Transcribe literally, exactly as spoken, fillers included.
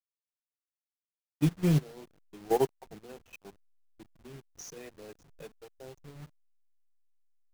Did you know that the word "commercial" could mean the same as "advertisement"?